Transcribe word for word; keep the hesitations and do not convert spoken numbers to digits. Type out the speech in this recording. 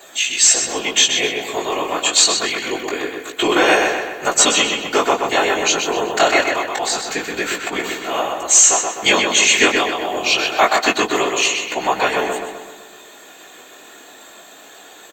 Ci symbolicznie uhonorować osoby i grupy, które na co dzień udowadniają, że wolontariat ma pozytywny wpływ na nas samych. Nie od dziś wiadomo, że akty dobroci pomagają w